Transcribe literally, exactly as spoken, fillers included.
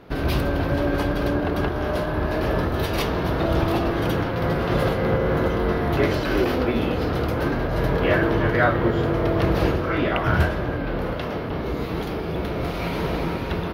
keskel viis, järgmine peatus Riiamäe.